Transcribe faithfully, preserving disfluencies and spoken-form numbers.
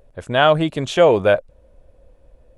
If now he can show that